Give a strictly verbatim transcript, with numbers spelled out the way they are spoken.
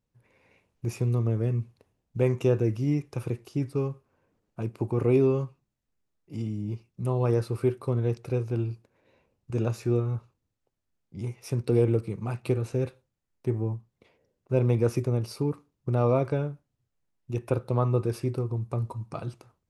diciéndome, ven, ven, quédate aquí, está fresquito, hay poco ruido y no vaya a sufrir con el estrés del, de la ciudad. Y siento que es lo que más quiero hacer, tipo, dar mi casita en el sur, una vaca y estar tomando tecito con pan con palta.